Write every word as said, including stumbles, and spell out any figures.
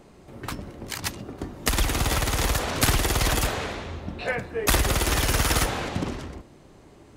Can't stay here.